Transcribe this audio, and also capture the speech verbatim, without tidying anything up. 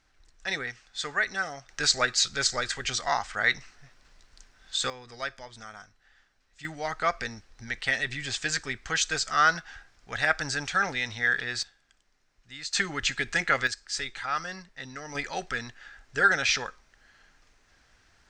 Anyway, so right now this light's this light switch is off, right? So the light bulb's not on. If you walk up and mechan- if you just physically push this on, what happens internally in here is these two, which you could think of as, say, common and normally open, they're going to short.